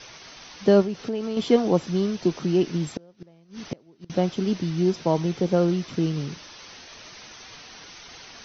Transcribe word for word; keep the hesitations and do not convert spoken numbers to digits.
The reclamation was meant to create reserve land that would eventually be used for military training.